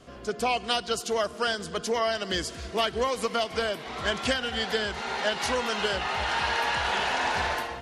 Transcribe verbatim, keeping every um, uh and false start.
to talk not just to our friends, but to our enemies, like Roosevelt did, and Kennedy did, and Truman did.